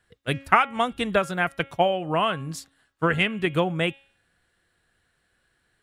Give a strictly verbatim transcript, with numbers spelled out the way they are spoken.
Like, Todd Monken doesn't have to call runs for him to go make